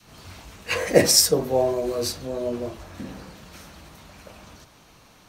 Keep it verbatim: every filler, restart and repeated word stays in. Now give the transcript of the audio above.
Subhanallah, subhanallah.